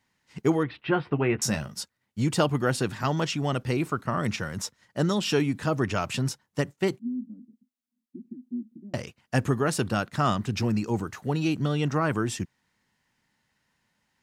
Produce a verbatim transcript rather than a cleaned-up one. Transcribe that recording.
It works just the way it sounds. You tell Progressive how much you want to pay for car insurance, and they'll show you coverage options that fit your budget. Get your quote today at Progressive dot com to join the over twenty-eight million drivers who